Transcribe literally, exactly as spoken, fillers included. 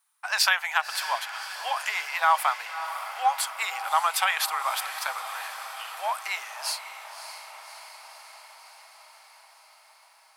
The same thing happened to us. What is, in our family, what is, and I'm going to tell you a story about a snooker table in a minute, what is